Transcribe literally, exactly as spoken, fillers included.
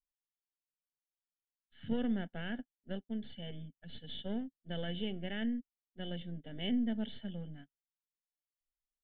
Forma part del Consell Assessor de la Gent Gran de l'Ajuntament de Barcelona.